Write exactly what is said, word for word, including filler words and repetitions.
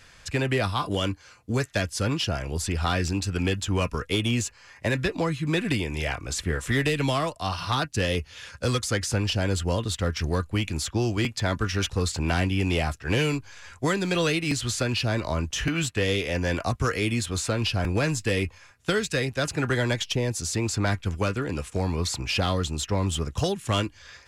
It's going to be a hot one with that sunshine. We'll see highs into the mid to upper eighties and a bit more humidity in the atmosphere. For your day tomorrow, a hot day. It looks like sunshine as well to start your work week and school week. Temperatures close to ninety in the afternoon. We're in the middle eighties with sunshine on Tuesday and then upper eighties with sunshine Wednesday. Thursday, that's going to bring our next chance of seeing some active weather in the form of some showers and storms with a cold front.